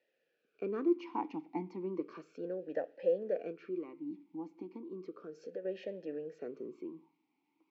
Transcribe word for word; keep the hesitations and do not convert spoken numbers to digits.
Another charge of entering the casino without paying the entry levy was taken into consideration during sentencing.